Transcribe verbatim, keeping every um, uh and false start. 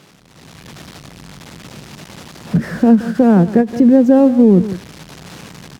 Ха-ха, как тебя зовут?